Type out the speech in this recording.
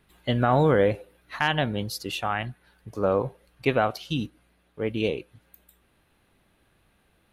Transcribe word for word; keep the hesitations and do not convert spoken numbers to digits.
In Maori, "hana" means to shine, glow, give out heat, radiate.